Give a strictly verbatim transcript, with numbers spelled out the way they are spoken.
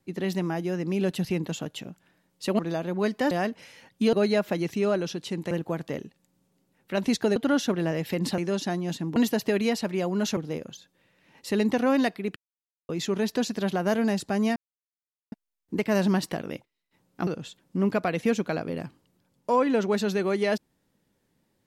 veintitrés de mayo de mil ochocientos ocho. Según la revuelta real, y Goya falleció a los ochenta del cuartel. Francisco de otro sobre la defensa de dos años en Burdeos. En estas teorías habría uno sobre Burdeos. Se le enterró en la cripta y sus restos se trasladaron a España décadas más tarde. Nunca apareció su calavera. Hoy los huesos de Goya